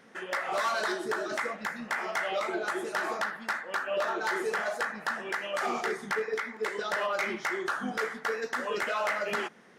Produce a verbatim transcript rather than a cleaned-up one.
Dans l'accélération divine. Dans l'accélération divine. Dans l'accélération divine. Pour récupérer tout retard dans ma vie. Pour récupérer tout retard dans ma vie.